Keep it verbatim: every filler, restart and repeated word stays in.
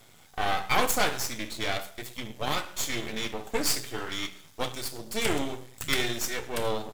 Uh, outside the C D T F, if you want to enable quiz security, what this will do is it will